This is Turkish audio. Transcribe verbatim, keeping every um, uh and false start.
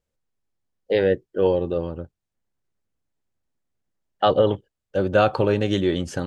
Evet, doğru doğru. Al alıp tabii daha kolayına geliyor insan.